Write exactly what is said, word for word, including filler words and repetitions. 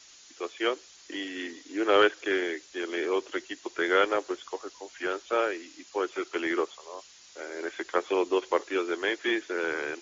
situación. Y, y una vez que, que el otro equipo te gana, pues coge confianza y, y puede ser peligroso, ¿no? Eh, en ese caso, dos partidos de Memphis, eh,